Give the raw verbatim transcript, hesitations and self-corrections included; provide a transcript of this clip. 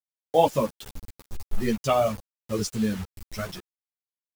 authored the entire Palestinian tragedy.